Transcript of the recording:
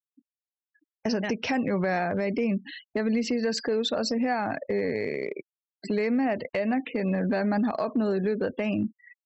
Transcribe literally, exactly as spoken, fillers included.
Altså, ja. Det kan jo være, være ideen. Jeg vil lige sige, der skrives også her, øh, glemme at anerkende, hvad man har opnået i løbet af dagen.